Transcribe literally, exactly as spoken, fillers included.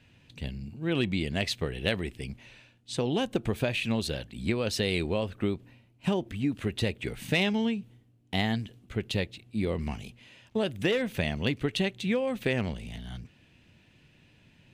can really be an expert at everything. So let the professionals at U S A A Wealth Group help you protect your family and protect your money. Let their family protect your family. And